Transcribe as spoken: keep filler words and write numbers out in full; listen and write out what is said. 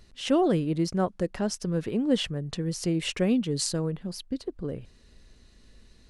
Surely it is not the custom of Englishmen to receive strangers so inhospitably.